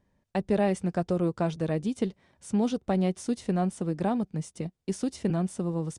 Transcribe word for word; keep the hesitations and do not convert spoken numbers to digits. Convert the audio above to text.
опираясь на которую каждый родитель сможет понять суть финансовой грамотности и суть финансового воспитания.